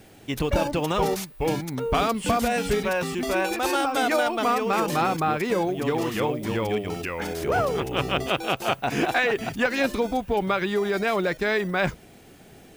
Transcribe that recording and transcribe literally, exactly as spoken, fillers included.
Il est au table tournant. Super, super, super. Maman, Mario, Maman, Mario, yo, yo, yo, yo, yo. Hey, il n'y a rien de trop beau pour Mario Lyonnais. On l'accueille, mais...